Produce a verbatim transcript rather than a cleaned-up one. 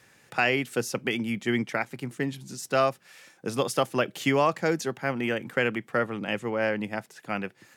paid for submitting you doing traffic infringements and stuff. There's a lot of stuff like Q R codes are apparently like incredibly prevalent everywhere, and you have to kind of